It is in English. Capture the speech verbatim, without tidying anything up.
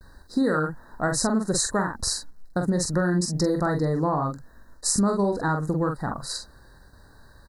Here are some of the scraps of Miss Burns' day-by-day log, smuggled out of the workhouse.